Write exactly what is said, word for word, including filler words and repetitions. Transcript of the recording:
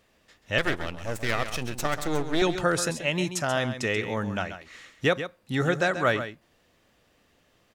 Everyone has the option to talk to a real person anytime, day or night. Yep, you heard that right.